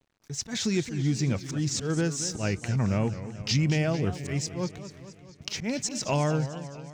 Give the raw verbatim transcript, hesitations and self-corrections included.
especially if you're using a free service like, I don't know, Gmail or Facebook, chances are